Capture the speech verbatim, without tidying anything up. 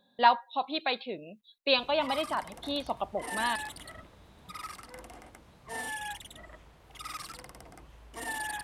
แล้วพอพี่ไปถึงเตียงก็ยังไม่ได้จัดให้พี่สกปรกมาก